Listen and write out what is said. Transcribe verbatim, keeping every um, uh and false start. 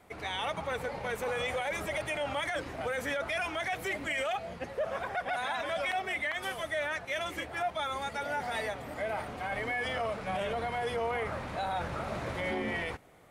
Claro, pues por eso, por eso le digo a él, dice que tiene un Macan, por eso yo quiero un Macan cinco y dos. Ah, no quiero mi Kenworth porque ah, quiero un cinco y dos para no matar la raya. Mira, Nari me dijo, Nari lo que me dijo es que